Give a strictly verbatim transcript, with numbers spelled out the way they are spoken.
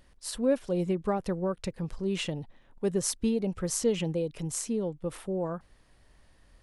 Swiftly they brought their work to completion with the speed and precision they had concealed before.